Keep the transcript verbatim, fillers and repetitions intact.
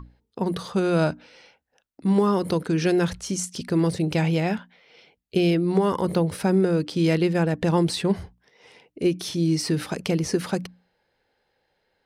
entre euh, moi en tant que jeune artiste qui commence une carrière et moi en tant que femme qui allait vers la péremption et qui, se fra- qui allait se fracasser